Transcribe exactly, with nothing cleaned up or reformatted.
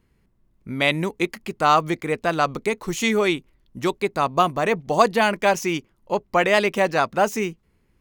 ਮੈਨੂੰ ਇੱਕ ਕਿਤਾਬ ਵਿਕਰੇਤਾ ਲੱਭ ਕੇ ਖੁਸ਼ੀ ਹੋਈ ਜੋ ਕਿਤਾਬਾਂ ਬਾਰੇ ਬਹੁਤ ਜਾਣਕਾਰ ਸੀ। ਉਹ ਪੜ੍ਹਿਆ ਲਿਖਿਆ ਜਾਪਦਾ ਸੀ।